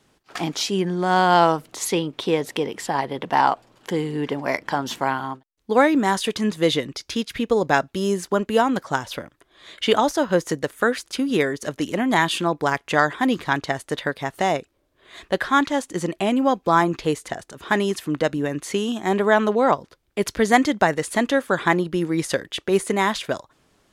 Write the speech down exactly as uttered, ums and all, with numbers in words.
And she loved seeing kids get excited about food and where it comes from. Lori Masterton's vision to teach people about bees went beyond the classroom. She also hosted the first two years of the International Black Jar Honey Contest at her cafe. The contest is an annual blind taste test of honeys from W N C and around the world. It's presented by the Center for Honeybee Research, based in Asheville.